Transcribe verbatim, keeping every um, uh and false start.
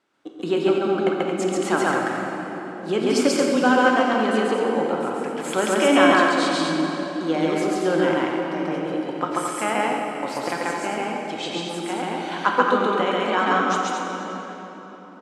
Je jednou etnický celek. Když se podíváte na jazykovou oblast, slezské nářečí je rozdílné, tedy opavské, ostravské, těšínské a potom to té, která nám